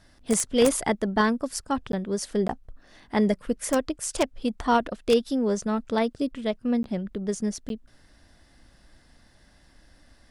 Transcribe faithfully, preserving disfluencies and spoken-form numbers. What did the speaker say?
His place at the Bank of Scotland was filled up, and the quixotic step he thought of taking was not likely to recommend him to business people.